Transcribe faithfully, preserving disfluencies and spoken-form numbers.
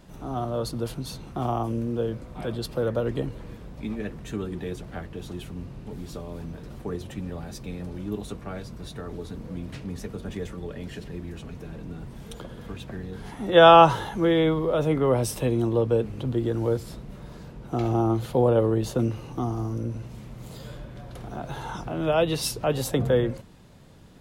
Uh, that was the difference. Um, they they just played a better game. You had two really good days of practice, at least from what we saw in four days between your last game. Were you a little surprised that the start wasn't? I mean, I mean, St. Louis mentioned you guys were a little anxious, maybe, or something like that in the first period. Yeah, we. I think we were hesitating a little bit to begin with, uh, for whatever reason. Um, I, I just, I just think they.